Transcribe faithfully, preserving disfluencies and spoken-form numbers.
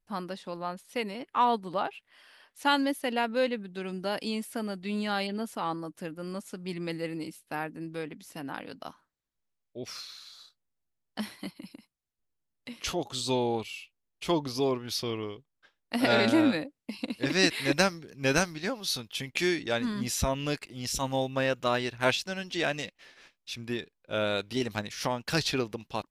vatandaş olan seni aldılar. Sen mesela böyle bir durumda insana, dünyayı nasıl anlatırdın? Nasıl bilmelerini isterdin böyle bir senaryoda? Of, çok zor. Çok zor bir soru. Öyle Ee, mi? evet, neden neden biliyor musun? Çünkü yani Hı, insanlık, insan olmaya dair her şeyden önce yani şimdi e, diyelim hani şu an kaçırıldım pat